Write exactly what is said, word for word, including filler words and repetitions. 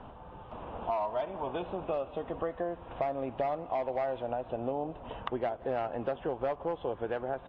Alrighty, well this is the circuit breaker finally done. All the wires are nice and loomed. We got uh, industrial Velcro, so if it ever has